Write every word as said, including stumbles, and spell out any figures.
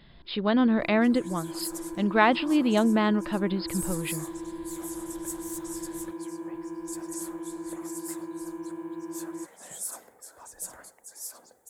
She went on her errand at once, and gradually the young man recovered his composure.